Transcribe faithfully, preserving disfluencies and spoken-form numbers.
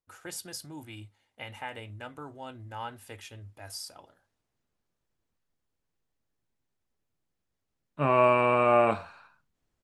Christmas movie and had a number one nonfiction bestseller? Uh,